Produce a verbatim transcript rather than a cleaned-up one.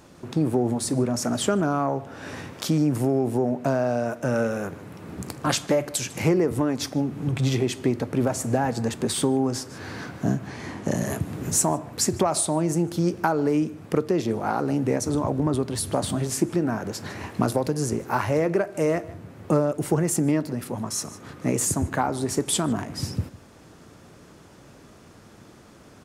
Que envolvam segurança nacional, que envolvam uh, uh, aspectos relevantes com, no que diz respeito à privacidade das pessoas, né? Uh, são situações em que a lei protegeu. Há, além dessas, algumas outras situações disciplinadas. Mas, volto a dizer, a regra é uh, o fornecimento da informação, né? Esses são casos excepcionais.